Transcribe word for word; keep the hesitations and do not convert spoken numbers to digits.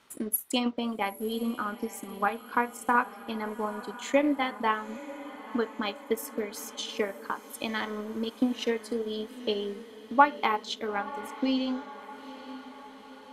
and stamping that greeting onto some white cardstock, and I'm going to trim that down with my Fiskars Sure-Cut, and I'm making sure to leave a white edge around this greeting.